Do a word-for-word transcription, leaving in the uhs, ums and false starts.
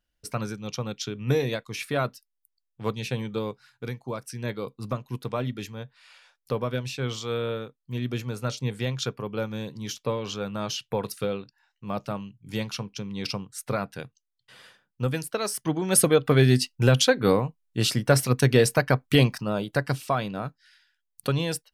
Stany Zjednoczone, czy my jako świat w odniesieniu do rynku akcyjnego zbankrutowalibyśmy, to obawiam się, że mielibyśmy znacznie większe problemy niż to, że nasz portfel ma tam większą czy mniejszą stratę. No więc teraz spróbujmy sobie odpowiedzieć, dlaczego, jeśli ta strategia jest taka piękna i taka fajna, to nie jest